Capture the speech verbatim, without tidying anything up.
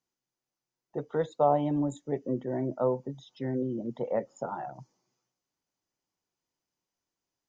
The first volume was written during Ovid's journey into exile.